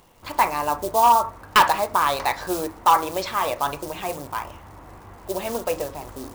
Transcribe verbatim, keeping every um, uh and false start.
ถ้าแต่งงานแล้วกูก็อาจจะให้ไปแต่คือตอนนี้ไม่ใช่อ่ะตอนนี้กูไม่ให้มึงไปกูไม่ให้มึงไปเจอแฟนกู